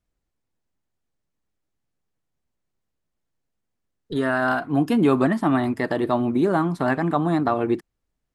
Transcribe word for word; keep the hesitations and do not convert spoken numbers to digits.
Ya mungkin jawabannya sama yang kayak tadi kamu bilang, soalnya kan kamu yang tahu lebih